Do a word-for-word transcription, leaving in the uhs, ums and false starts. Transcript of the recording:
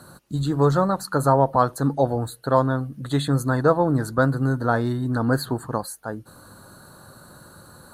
I dziwożona wskazała palcem ową stronę, gdzie się znajdował niezbędny dla jej namysłów rozstaj.